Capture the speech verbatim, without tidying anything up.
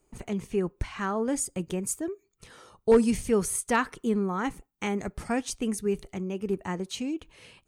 and feel powerless against them, or you feel stuck in life and approach things with a negative attitude,